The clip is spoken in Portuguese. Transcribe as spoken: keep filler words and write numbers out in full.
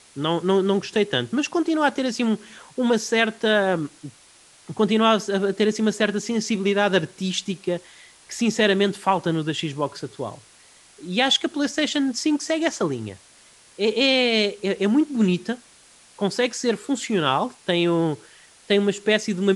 Não, não, não gostei tanto, mas continua a ter assim um, uma certa continua a ter assim uma certa sensibilidade artística que sinceramente falta no da Xbox atual. E acho que a PlayStation cinco segue essa linha. É, é, é muito bonita, consegue ser funcional, tem, um, tem uma espécie de uma